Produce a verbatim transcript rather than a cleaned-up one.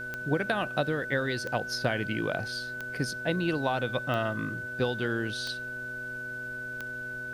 What about other areas outside of the U S? Because I meet a lot of um, builders